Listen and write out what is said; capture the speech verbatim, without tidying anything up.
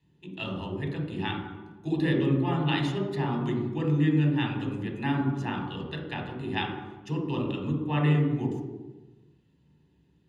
ở hầu hết các kỳ hạn. Cụ thể, tuần qua lãi suất chào bình quân Liên ngân hàng đồng Việt Nam giảm ở tất cả các kỳ hạn, chốt tuần ở mức qua đêm một